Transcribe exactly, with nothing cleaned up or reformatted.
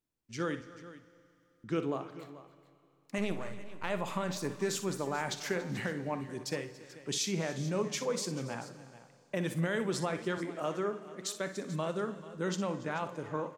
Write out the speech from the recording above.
Jury, good luck. Anyway, I have a hunch that this was the last trip Mary wanted to take, but she had no choice in the matter. And if Mary was like every other expectant mother, there's no doubt that her